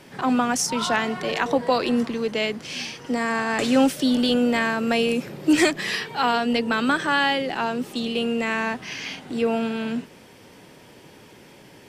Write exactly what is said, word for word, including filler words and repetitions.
Ang mga estudyante, ako po included, na yung feeling na may um, nagmamahal, um, feeling na yung